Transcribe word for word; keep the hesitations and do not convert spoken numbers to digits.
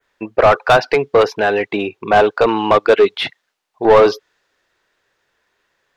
Broadcasting personality Malcolm Muggeridge was